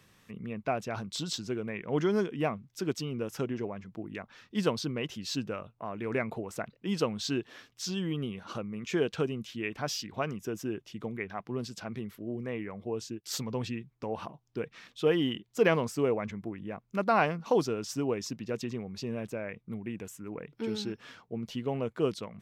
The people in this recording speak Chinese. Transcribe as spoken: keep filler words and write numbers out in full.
里面大家很支持这个内容，我觉得那个一样，这个经营的策略就完全不一样。一种是媒体式的、呃、流量扩散，一种是基于你很明确的特定 T A， 他喜欢你这次提供给他，不论是产品、服务、内容或者是什么东西都好。对，所以这两种思维完全不一样。那当然后者的思维是比较接近我们现在在努力的思维，就是我们提供了各种